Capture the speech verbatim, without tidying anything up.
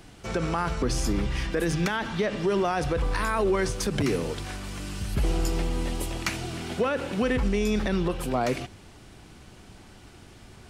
democracy that is not yet realized but ours to build. What would it mean and look like